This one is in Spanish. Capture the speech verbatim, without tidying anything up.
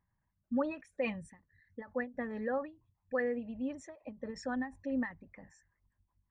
Muy extensa, la cuenca del Obi puede dividirse en tres zonas climáticas.